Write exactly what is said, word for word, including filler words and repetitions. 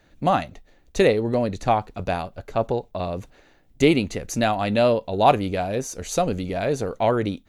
mind. Today, we're going to talk about a couple of dating tips. Now, I know a lot of you guys, or some of you guys, are already